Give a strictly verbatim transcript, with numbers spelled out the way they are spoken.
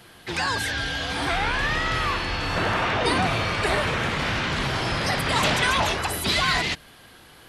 Ghost!